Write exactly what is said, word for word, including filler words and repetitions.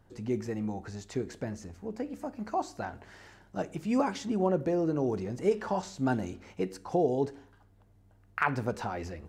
to gigs anymore because it's too expensive. Well, take your fucking costs down. Like, if you actually want to build an audience, it costs money. It's called advertising.